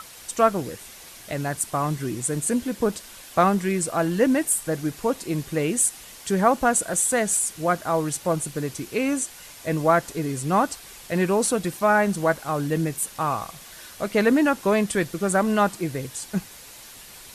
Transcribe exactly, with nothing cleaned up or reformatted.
struggle with, and that's boundaries. And simply put, boundaries are limits that we put in place to help us assess what our responsibility is and what it is not, and it also defines what our limits are. Okay, let me not go into it because I'm not Yvette.